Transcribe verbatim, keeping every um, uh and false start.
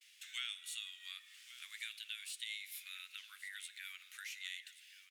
Well, so uh, we got to know Steve uh, a number of years ago and appreciate